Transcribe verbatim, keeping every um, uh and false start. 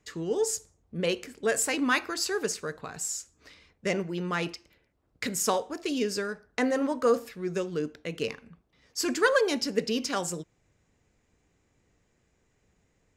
tools, make, let's say, microservice requests. Then we might consult with the user, and then we'll go through the loop again. So drilling into the details a